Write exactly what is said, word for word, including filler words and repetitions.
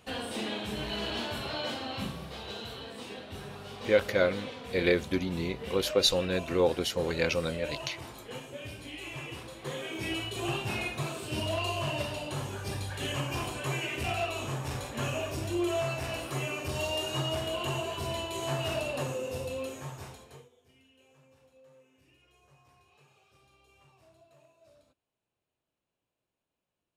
Pierre Kalm, élève de Linné, reçoit son aide lors de son voyage en Amérique.